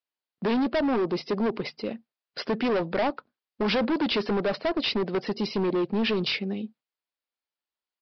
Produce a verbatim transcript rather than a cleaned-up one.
Да и не по молодости глупости. Вступила в брак, уже будучи самодостаточной двадцатисемилетней женщиной.